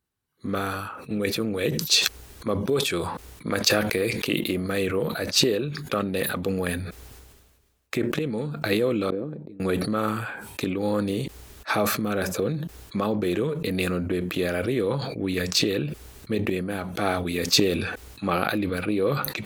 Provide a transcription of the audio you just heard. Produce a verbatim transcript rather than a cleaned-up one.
ma ngweco ngwec maboco ma cake ki i mairo acel tonne abungwen. Kiplimo aye oloyo ngwec ma kilwongo ni half marathon ma obedo e nino dwe piero aryo wi acel me dwe me apar wi acel mwaka alip aryo